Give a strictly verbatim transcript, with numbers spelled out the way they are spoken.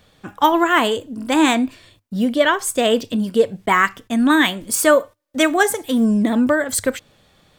All right, then you get off stage and you get back in line. So there wasn't a number of scriptures